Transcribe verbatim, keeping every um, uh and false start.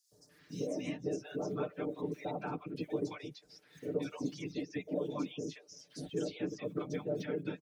Meses antes do Abel, ele estava no time do Corinthians. Eu não quis dizer que o Corinthians tinha sido campeão mundial de dois